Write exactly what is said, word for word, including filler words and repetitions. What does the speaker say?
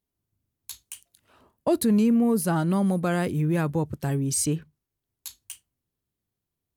Otu n'ime ụzọ anọ mụbara iri abụọ pụtara ise.